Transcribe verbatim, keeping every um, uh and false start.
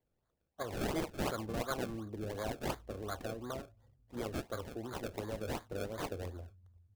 Els ulls semblaven embriagats per la calma i els perfums d'aquella destreda serena.